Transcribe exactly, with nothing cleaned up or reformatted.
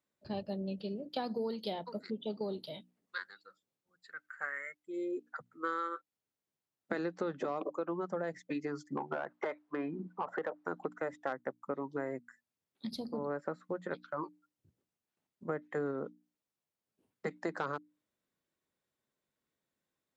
रखा है करने के लिए? क्या गोल क्या है आपका फ्यूचर गोल क्या है? मैंने तो सोच रखा है कि अपना पहले तो जॉब करूँगा, थोड़ा एक्सपीरियंस लूँगा टेक में और फिर अपना खुद का स्टार्टअप करूँगा एक। अच्छा, तो खुद ऐसा सोच रखा हूँ, बट देखते कहाँ